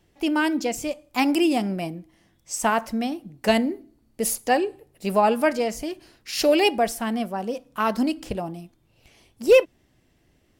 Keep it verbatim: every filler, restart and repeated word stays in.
शक्तिमान जैसे angry young man, साथ में गन, पिस्टल, रिवॉल्वर जैसे शोले बरसाने वाले आधुनिक खिलौने। ये